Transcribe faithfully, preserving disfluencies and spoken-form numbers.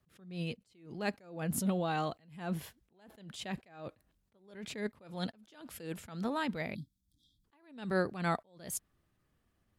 for me to let go once in a while and have let them check out the literature equivalent of junk food from the library. I remember when our oldest